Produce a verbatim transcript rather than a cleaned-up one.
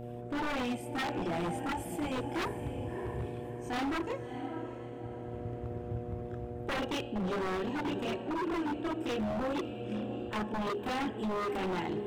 pero esta ya está seca. ¿Saben por qué? Porque yo les apliqué un producto que voy a publicar en mi canal.